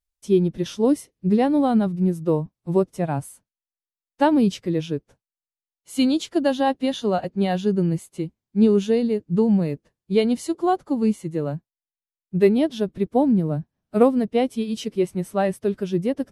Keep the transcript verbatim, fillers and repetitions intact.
Те не пришлось, глянула она в гнездо, вот те раз. Там яичко лежит. Синичка даже опешила от неожиданности. Неужели, думает, я не всю кладку высидела? Да нет же, припомнила, ровно пять яичек я снесла и столько же деток